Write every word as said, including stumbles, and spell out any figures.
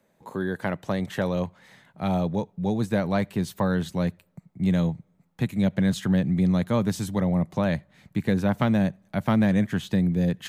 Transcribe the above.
career, kind of playing cello. Uh, what what was that like as far as like, you know, picking up an instrument and being like, oh, this is what I want to play? Because I find that I find that interesting that